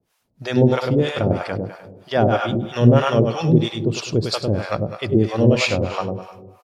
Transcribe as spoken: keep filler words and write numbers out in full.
Demografia ebraica: gli arabi non hanno alcun diritto su questa terra e devono lasciarla.